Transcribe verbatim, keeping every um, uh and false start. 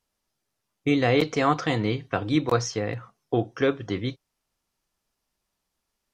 Il a été entraîné par Guy Boissière au club des Vikings.